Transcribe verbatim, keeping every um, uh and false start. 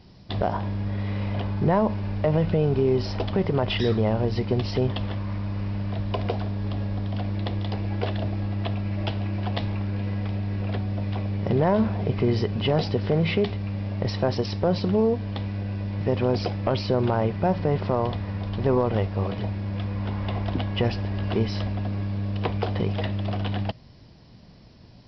But now everything is pretty much linear, as you can see. And now it is just to finish it as fast as possible. That was also my pathway for the world record. Just this take.